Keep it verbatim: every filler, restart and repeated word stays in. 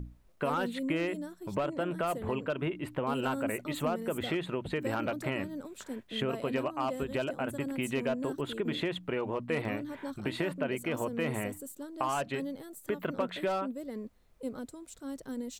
कांच के बर्तन का खोलकर भी इस्तेमाल ना करें। इस बात का विशेष रूप से ध्यान रखें। सूर्य को जब आप जल अर्पित कीजिएगा तो उसके विशेष प्रयोग होते हैं, विशेष तरीके होते हैं। आज पितृपक्ष का